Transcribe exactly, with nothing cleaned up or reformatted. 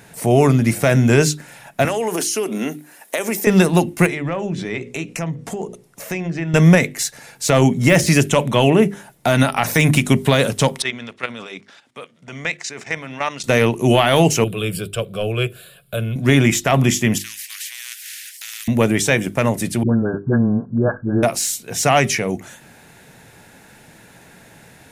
four and the defenders, and all of a sudden, everything that looked pretty rosy, it can put things in the mix. So, yes, he's a top goalie, and I think he could play at a top team in the Premier League. But the mix of him and Ramsdale, who I also believe is a top goalie, and really established himself, whether he saves a penalty to win the thing, yeah, that's a sideshow.